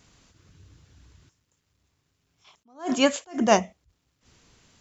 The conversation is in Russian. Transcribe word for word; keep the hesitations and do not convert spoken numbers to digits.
молодец тогда